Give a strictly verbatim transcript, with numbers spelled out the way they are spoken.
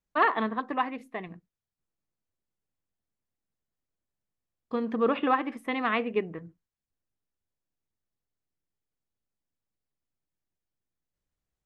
انا دخلت لوحدي في السينما. كنت بروح لوحدي في السينما عادي جدا.